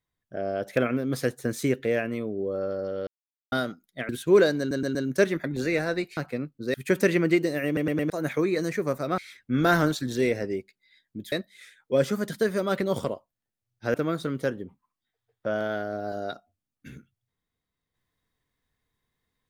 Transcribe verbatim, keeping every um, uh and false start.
أتكلم عن مسألة تنسيق يعني و يعني بسهولة أن المترجم حق الجزئية هذه لكن زي تشوف ترجمة جيدة يعني نحوية أنا أشوفها فما ما هو نفس الجزئية هذيك بتفين وأشوفها تختلف في أماكن أخرى هذا تمام نفس المترجم ف